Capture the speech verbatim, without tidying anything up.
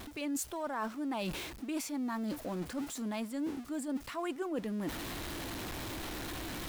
PAN स्ट'रआ होनाय बेसेन नाङै अनथोब जुनायजों गोजोनथावै गोमोदोंमोन।